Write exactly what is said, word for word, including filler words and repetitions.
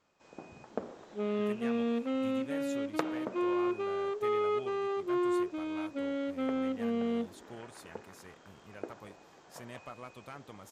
intendiamo di diverso rispetto al telelavoro di cui tanto si è parlato eh, negli anni scorsi, anche se in realtà poi se ne è parlato tanto, ma